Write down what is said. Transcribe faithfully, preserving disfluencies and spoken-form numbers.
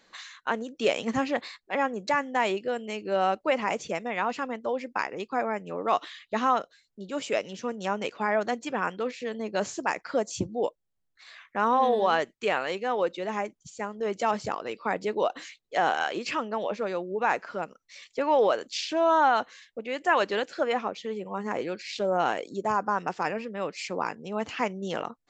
啊，你点一个，它是让你站在一个那个柜台前面，然后上面都是摆着一块块牛肉，然后你就选你说你要哪块肉，但基本上都是那个四百克起步。然后我点了一个我觉得还相对较小的一块，结果呃一称跟我说有五百克呢，结果我吃了，我觉得在我觉得特别好吃的情况下，也就吃了一大半吧，反正是没有吃完，因为太腻了。